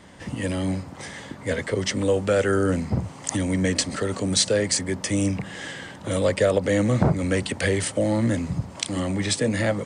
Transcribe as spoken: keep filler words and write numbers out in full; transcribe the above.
You know, you got to coach them a little better. And, you know, we made some critical mistakes. A good team uh, like Alabama, going to make you pay for them. And um, we just didn't have it.